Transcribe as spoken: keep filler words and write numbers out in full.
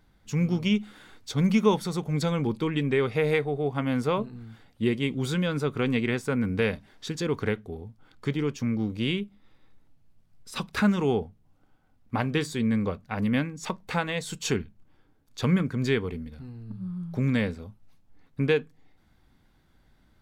중국이 전기가 없어서 공장을 못 돌린대요. 헤헤호호 하면서 음. 얘기 웃으면서 그런 얘기를 했었는데 실제로 그랬고 그 뒤로 중국이 석탄으로 만들 수 있는 것 아니면 석탄의 수출 전면 금지해버립니다. 음. 국내에서. 근데